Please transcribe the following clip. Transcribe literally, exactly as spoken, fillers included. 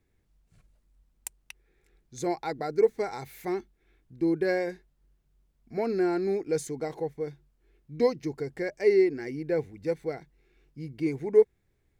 Zɔ agbadroƒe afã do ɖe mɔnea nu le soga kɔƒe. Do dzo keke eye nàyi ɖe ŋudzeƒea. Yi ge ŋuɖo.